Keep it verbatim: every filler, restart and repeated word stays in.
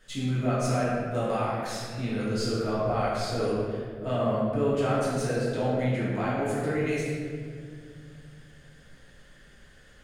to move outside the box, you know, the so-called box. So um, Bill Johnson says, don't read your Bible for thirty days.